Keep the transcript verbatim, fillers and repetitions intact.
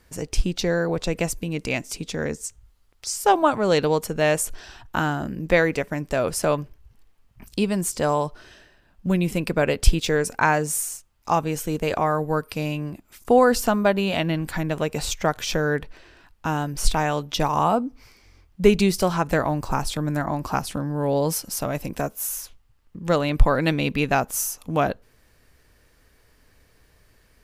as a teacher, which I guess being a dance teacher is somewhat relatable to this. Um, very different though. So even still, when you think about it, teachers, as obviously they are working for somebody and in kind of like a structured um, style job, they do still have their own classroom and their own classroom rules. So I think that's really important. And maybe that's what